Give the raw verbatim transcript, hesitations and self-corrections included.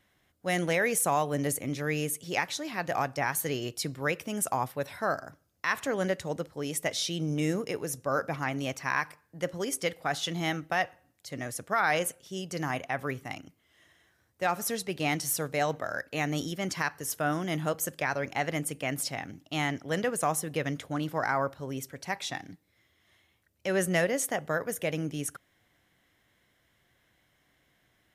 When Larry saw Linda's injuries, he actually had the audacity to break things off with her. After Linda told the police that she knew it was Bert behind the attack, the police did question him, but to no surprise, he denied everything. The officers began to surveil Bert, and they even tapped his phone in hopes of gathering evidence against him, and Linda was also given twenty-four hour police protection. It was noticed that Bert was getting these